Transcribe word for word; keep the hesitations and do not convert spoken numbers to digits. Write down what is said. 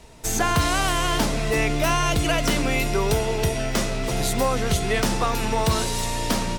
Где, как родимый дом, ты сможешь мне помочь.